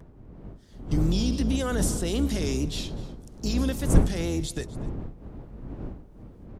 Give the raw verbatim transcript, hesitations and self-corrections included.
You need to be on the same page, even if it's a page that